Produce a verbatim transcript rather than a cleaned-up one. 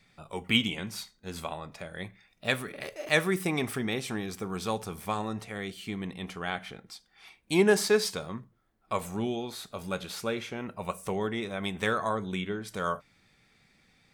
Uh, obedience is voluntary. Every everything in Freemasonry is the result of voluntary human interactions in a system of rules, of legislation, of authority. I mean, there are leaders, there are